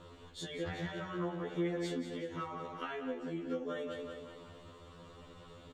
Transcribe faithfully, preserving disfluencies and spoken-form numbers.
So you're going to head on over here to GitHub. I will leave the link